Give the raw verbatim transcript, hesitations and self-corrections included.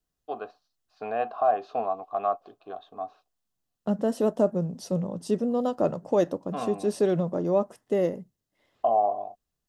そうですね。はい、そうなのかなっていう気がします。私は多分、その自分の中の声とかに集中うん。するのが弱くて、ああ、